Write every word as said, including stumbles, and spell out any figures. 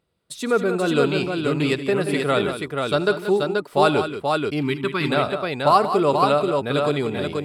పశ్చిమ బెంగాల్లోని రెండు ఎత్తైన శిఖరాలు సందక్ఫు, ఫాలుత్ ఈ మిట్టుపైన పార్కు లోపల నెలకొని ఉన్నాయి.